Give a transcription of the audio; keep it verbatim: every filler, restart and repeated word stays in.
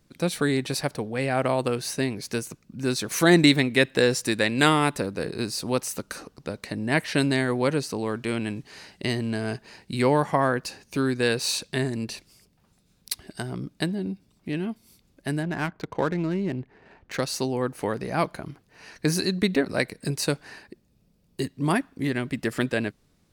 That's where you just have to weigh out all those things. Does the, does your friend even get this? Do they not? Or the, is what's the the connection there? What is the Lord doing in in uh, your heart through this? And um, and then you know, and then act accordingly and trust the Lord for the outcome. Because it'd be different. Like, and so it might you know be different than if